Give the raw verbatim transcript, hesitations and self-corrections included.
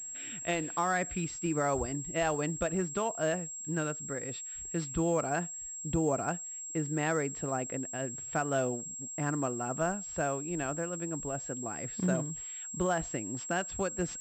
And R I P Steve Irwin, Irwin. But his daughter, no, that's British. His daughter, daughter is married to like an, a fellow animal lover. So, you know, they're living a blessed life. So mm-hmm. blessings. That's what this